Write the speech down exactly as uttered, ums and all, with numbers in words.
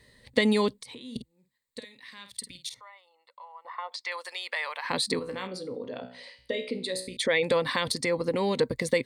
then your team don't have to be trained on how to deal with an eBay order, how to deal with an Amazon order. They can just be trained on how to deal with an order because they